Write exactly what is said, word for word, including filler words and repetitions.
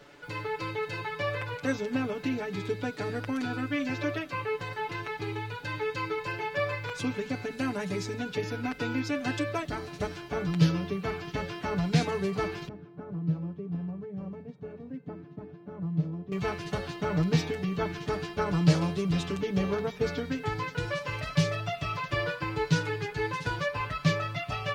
There's a melody I used to play counterpoint every yesterday. Swiftly up and down I hasten and chasing nothing using hard to play. Rock, rock, rock, a melody, rock, rock, rock, a memory, rock, rock, rock, a melody, memory, harmony, steadily, rock, rock, rock, a melody, rock, rock, rock, a mystery, rock, rock, rock, a melody, mystery, mirror of history.